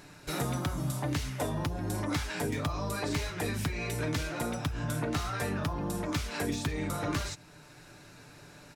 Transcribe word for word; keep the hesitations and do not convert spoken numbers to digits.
You always get me feeling better, and I know you stay by my side.